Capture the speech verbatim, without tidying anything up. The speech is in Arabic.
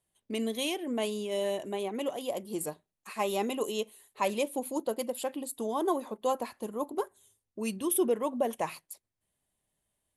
من غير ما ي ما يعملوا أي أجهزة. هيعملوا إيه، هيلفّوا فوطة كده في شكل أسطوانة ويحطوها تحت الركبة ويدوسوا بالركبة لتحت.